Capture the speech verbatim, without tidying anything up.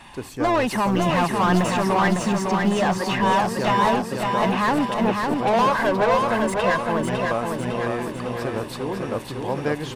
Lori told me how fond Mister Lawrence used to be of the child's guys, and how he took all her little things carefully.